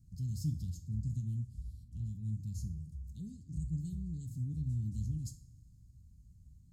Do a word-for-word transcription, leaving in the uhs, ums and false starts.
ja de Sitges, concretament a la Blanca Subur. Avui recordem la figura de, de Joan Espot,